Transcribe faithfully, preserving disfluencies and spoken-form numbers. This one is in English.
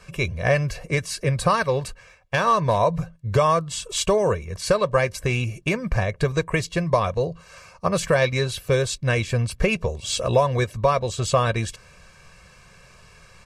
And it's entitled Our Mob, God's Story. It celebrates the impact of the Christian Bible on Australia's First Nations peoples, along with Bible Society's